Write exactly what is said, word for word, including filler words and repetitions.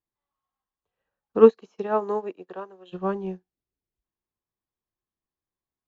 русский сериал новый игра на выживание